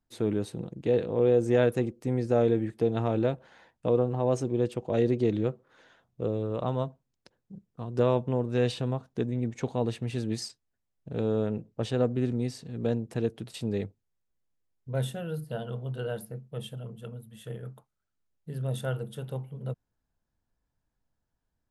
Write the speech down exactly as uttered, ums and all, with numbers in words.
söylüyorsun. Ge- oraya ziyarete gittiğimizde aile büyüklerine hala ya oranın havası bile çok ayrı geliyor. Ee, ama devamlı orada yaşamak, dediğin gibi, çok alışmışız biz. Ee, başarabilir miyiz? Ben tereddüt içindeyim. Başarırız yani, umut edersek başaramayacağımız bir şey yok. Biz başardıkça toplumda